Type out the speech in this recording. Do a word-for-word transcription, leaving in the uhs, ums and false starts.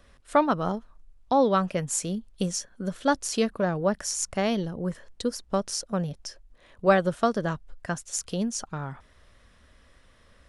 From above, all one can see is the flat circular wax scale with two spots on it, where the folded-up cast skins are.